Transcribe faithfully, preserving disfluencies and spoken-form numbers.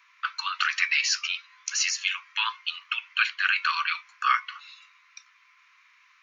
contro i tedeschi si sviluppò in tutto il territorio occupato.